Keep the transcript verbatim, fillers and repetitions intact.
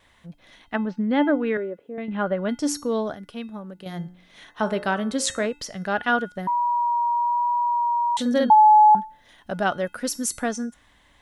and was never weary of hearing how they went to school and came home again, how they got into scrapes and got out of them, about their Christmas presents,